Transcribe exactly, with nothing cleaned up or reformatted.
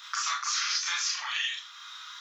Successfully